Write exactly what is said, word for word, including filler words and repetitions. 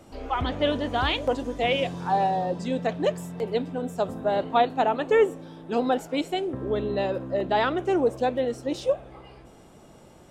وعملت له ديزاين. البروجكت بتاعي جيو تكنكس، الانفلونس اوف بايل بارامترز اللي هم السبيسنج والدايمتر والسلابنس ريشيو.